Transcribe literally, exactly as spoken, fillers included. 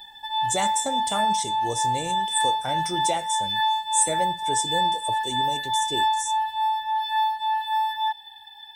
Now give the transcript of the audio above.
Jackson Township was named for Andrew Jackson, seventh President of the United States.